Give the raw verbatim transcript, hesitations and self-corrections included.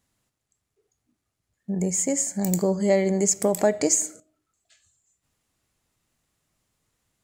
This is, I go here in this properties.